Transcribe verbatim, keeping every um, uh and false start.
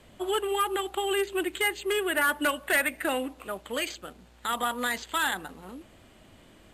I wouldn't want no policeman to catch me without no petticoat. No policeman? How about a nice fireman, huh?